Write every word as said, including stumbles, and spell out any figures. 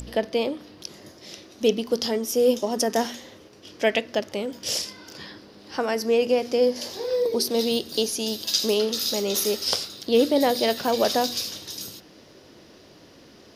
करते हैं, बेबी को ठंड से बहुत ज़्यादा प्रोटेक्ट करते हैं। हम अजमेर गए थे, उसमें भी एसी में मैंने इसे यही पहना के रखा हुआ था।